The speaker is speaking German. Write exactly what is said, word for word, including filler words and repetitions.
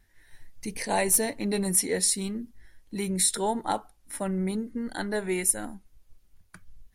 Die Kreise, in denen sie erschien, liegen stromab von Minden an der Weser.